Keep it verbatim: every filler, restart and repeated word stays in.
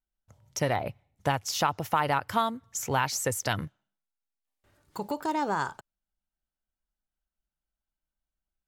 today. That's shopify.com slash system. ここからは